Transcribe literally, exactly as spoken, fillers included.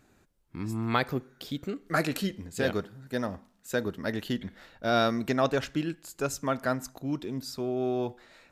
Michael Keaton? Michael Keaton, sehr ja. gut, genau. Sehr gut, Michael Keaton. Ähm, genau, der spielt das mal ganz gut in so